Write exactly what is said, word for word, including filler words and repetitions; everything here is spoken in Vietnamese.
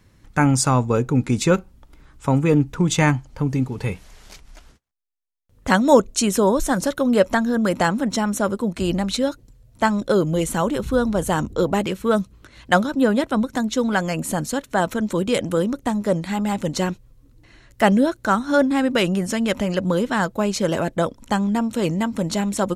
tăng so với cùng kỳ trước. Phóng viên Thu Trang thông tin cụ thể. Tháng một, chỉ số sản xuất công nghiệp tăng hơn mười tám phần trăm so với cùng kỳ năm trước, tăng ở mười sáu địa phương và giảm ở ba địa phương. Đóng góp nhiều nhất vào mức tăng chung là ngành sản xuất và phân phối điện với mức tăng gần hai mươi hai phần trăm. Cả nước có hơn hai mươi bảy nghìn doanh nghiệp thành lập mới và quay trở lại hoạt động, tăng năm phẩy năm phần trăm so với